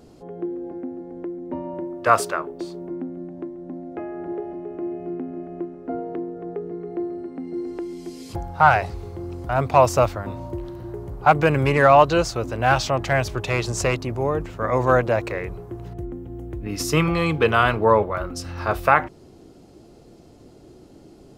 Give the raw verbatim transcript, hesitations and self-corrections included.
Dust Devils. Hi, I'm Paul Suffern. I've been a meteorologist with the National Transportation Safety Board for over a decade. These seemingly benign whirlwinds have factored